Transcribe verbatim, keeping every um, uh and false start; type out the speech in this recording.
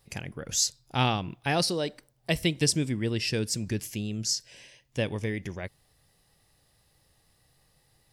kind of gross. Um, I also like, I think this movie really showed some good themes that were very direct.